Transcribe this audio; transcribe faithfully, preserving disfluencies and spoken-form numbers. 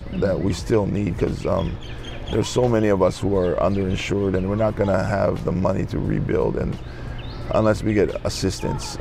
that we still need, because um, there's so many of us who are underinsured, and we're not going to have the money to rebuild and unless we get assistance.